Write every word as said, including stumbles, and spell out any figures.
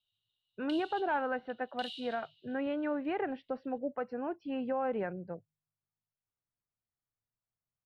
Мне понравилась эта квартира, но я не уверен, что смогу потянуть ее аренду.